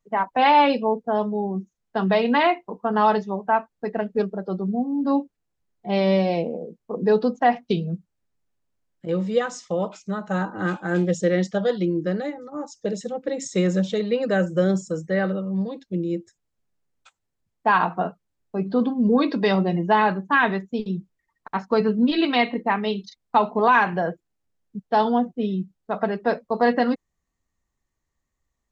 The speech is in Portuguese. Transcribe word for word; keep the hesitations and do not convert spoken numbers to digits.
a pé e voltamos também, né? Quando na hora de voltar foi tranquilo para todo mundo. É, deu tudo certinho. Eu vi as fotos, né, tá? A, a aniversariante estava linda, né? Nossa, parecia uma princesa. Achei linda as danças dela, estava muito bonito. Tava. Foi tudo muito bem organizado, sabe? Assim, as coisas milimetricamente calculadas. Então, assim, ficou parecendo